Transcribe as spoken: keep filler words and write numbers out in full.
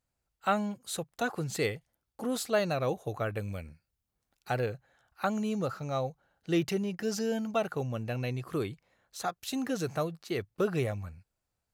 आं सप्ता खुनसे क्रुज लाइनाराव हगारदोंमोन आरो आंनि मोखांआव लैथोनि गोजोन बारखौ मोनदांनायनिख्रुइ साबसिन गोजोनथाव जेबो गैयामोन।